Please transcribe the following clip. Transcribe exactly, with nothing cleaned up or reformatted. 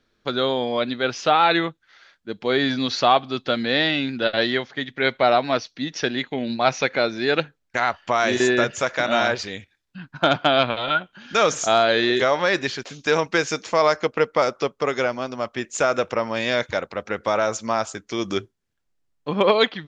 fazer o aniversário, depois no sábado também. Daí eu fiquei de preparar umas pizzas ali com massa caseira. Capaz, tá E. de Ah. sacanagem. Não, s- Aí. calma aí, deixa eu te interromper. Se eu te falar que eu prepa- tô programando uma pizzada pra amanhã, cara, pra preparar as massas e tudo. Oh, que